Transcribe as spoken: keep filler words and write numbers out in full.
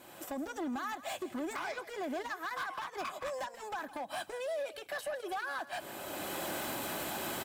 fondo del mar y puede hacer lo que le dé la gana, padre. Dame un barco. Mire, qué casualidad.